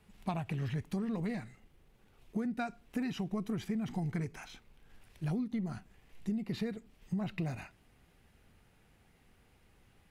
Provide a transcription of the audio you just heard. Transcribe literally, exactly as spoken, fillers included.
para que los lectores lo vean. Cuenta tres o cuatro escenas concretas. La última tiene que ser más clara.